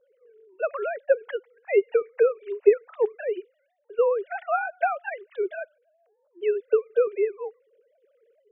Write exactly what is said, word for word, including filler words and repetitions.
là một loại tâm thức hay tưởng tượng những việc không thấy, rồi phát họa tạo thành sự thật, như tưởng tượng địa ngục.